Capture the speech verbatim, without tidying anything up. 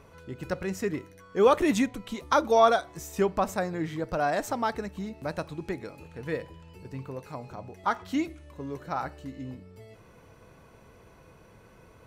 E aqui tá pra inserir. Eu acredito que agora, se eu passar energia para essa máquina aqui, vai estar tudo pegando. Quer ver? Eu tenho que colocar um cabo aqui, colocar aqui em...